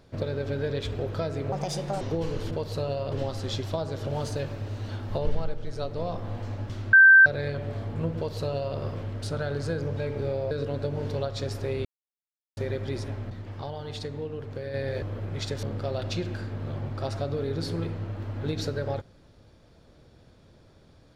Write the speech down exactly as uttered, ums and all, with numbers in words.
Punctele de vedere și cu ocazii, multe și goluri, pot să frumoase și faze frumoase. A urmat repriza a doua, care nu pot să, să realizez, nu leg deznodământul acestei reprize. Am luat niște goluri pe niște ca la circ, cascadorii râsului, lipsă de marcare.